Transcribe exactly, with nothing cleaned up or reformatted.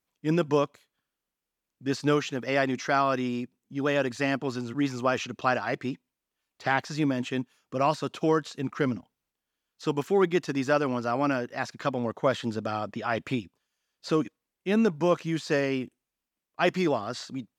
In the book, this notion of A I neutrality, you lay out examples and reasons why it should apply to I P, taxes you mentioned, but also torts and criminal. So before we get to these other ones, I want to ask a couple more questions about the I P. So in the book, you say I P laws, we